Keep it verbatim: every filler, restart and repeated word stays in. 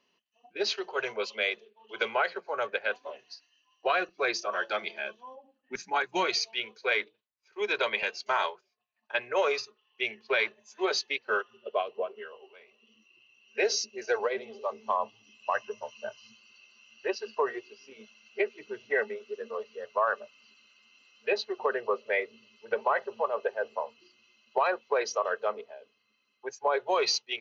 This recording was made with the microphone of the headphones, while placed on our dummy head, with my voice being played through the dummy head's mouth, and noise being played through a speaker about one meter away. This is a ratings dot com microphone test. This is for you to see if you could hear me in a noisy environment. This recording was made with the microphone of the headphones, while placed on our dummy head, with my voice being